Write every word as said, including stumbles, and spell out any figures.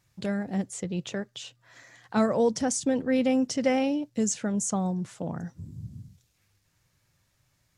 at City Church. Our Old Testament reading today is from Psalm four.